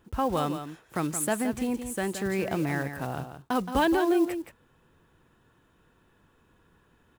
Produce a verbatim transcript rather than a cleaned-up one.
Poem from seventeenth century America. A bundling